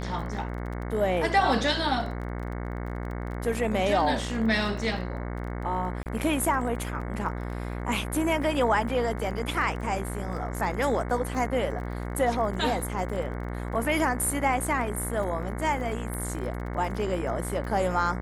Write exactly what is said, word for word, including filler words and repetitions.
挑战。对、啊，但我真的就是没有，真的是没有见过。哦，你可以下回尝尝。哎，今天跟你玩这个简直太开心了，反正我都猜对了，最后你也猜对了。我非常期待下一次我们再在一起玩这个游戏，可以吗？